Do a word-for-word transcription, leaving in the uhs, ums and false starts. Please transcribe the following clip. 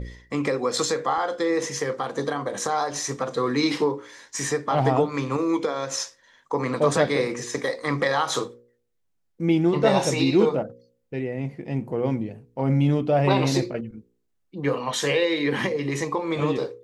en que el hueso se parte, si se parte transversal, si se parte oblicuo, si se parte con Ajá. minutas, con minutas, O o sea, sea, que, que se que en pedazos, en minutas, o sea, pedacitos. virutas sería en, en Colombia, o en minutas Bueno, en sí, español. yo no sé, ellos le dicen con minutas. Oye,